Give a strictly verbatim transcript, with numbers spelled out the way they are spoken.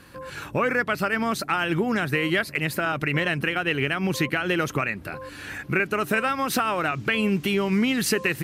Hoy repasaremos algunas de ellas en esta primera entrega del Gran Musical de los cuarenta. Retrocedamos ahora veintiún mil setecientos